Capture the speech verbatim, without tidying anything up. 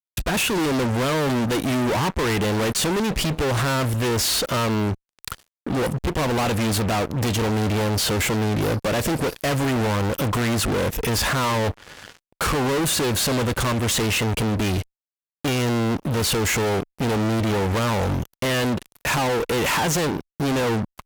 especially in the realm that you operate in, right? So many people have this, um, well, people have a lot of views about digital media and social media, but I think what everyone agrees with is how corrosive some of the conversation can be in the social, you know, media realm, and how it hasn't, you know,